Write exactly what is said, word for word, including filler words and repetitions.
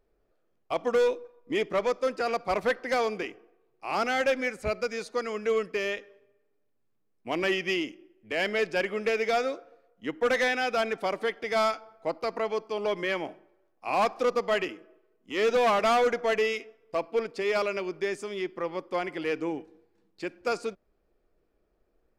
అప్పుడు మీ ప్రభుత్వం చాలా పర్ఫెక్ట్గా ఉంది. ఆనాడే మీరు శ్రద్ధ తీసుకొని ఉండి ఉంటే మొన్న ఇది డ్యామేజ్ జరిగి ఉండేది కాదు. ఇప్పటికైనా దాన్ని పర్ఫెక్ట్గా కొత్త ప్రభుత్వంలో మేము ఆతృతపడి ఏదో అడావుడి పడి తప్పులు చేయాలనే ఉద్దేశం ఈ ప్రభుత్వానికి లేదు. చిత్తశుద్ధి